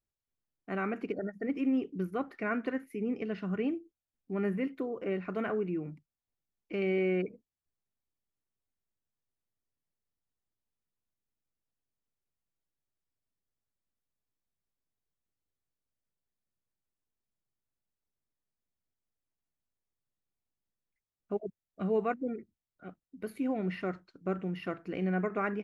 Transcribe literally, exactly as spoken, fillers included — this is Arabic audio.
انا عملت كده، انا استنيت ابني بالظبط كان عنده ثلاث سنين الا شهرين ونزلته آه، الحضانه اول يوم. آه، هو هو برضو. آه، بصي هو مش شرط، برضو مش شرط، لان انا برضو عندي